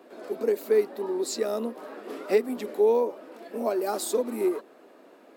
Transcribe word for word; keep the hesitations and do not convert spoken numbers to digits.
O prefeito Luciano reivindicou um olhar sobre